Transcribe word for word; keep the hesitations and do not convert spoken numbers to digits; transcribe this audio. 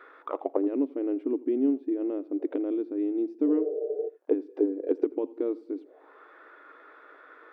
acompañarnos, Financial Opinion. Sigan a Santi Canales ahí en Instagram. Este, este podcast es